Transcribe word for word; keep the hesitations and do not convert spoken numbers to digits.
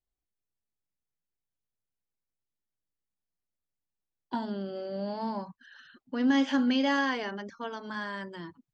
อ๋อโอ้ยไม่ทำไม่ได้อ่ะมันทรมานอ่ะ